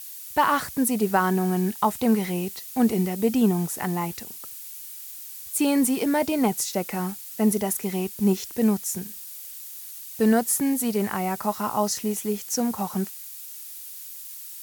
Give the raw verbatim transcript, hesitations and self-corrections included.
Beachten Sie die Warnungen auf dem Gerät und in der Bedienungsanleitung. Ziehen Sie immer den Netzstecker, wenn Sie das Gerät nicht benutzen. Benutzen Sie den Eierkocher ausschließlich zum Kochen.